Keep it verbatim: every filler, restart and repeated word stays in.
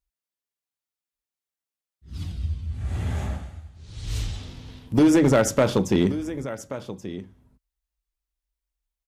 Losing's our specialty. Losing's our specialty.